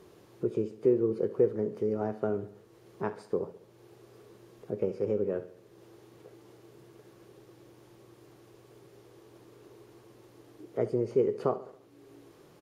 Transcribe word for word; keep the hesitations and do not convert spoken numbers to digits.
which is Google's equivalent to the iPhone App Store. Okay, so here we go. As you can see at the top,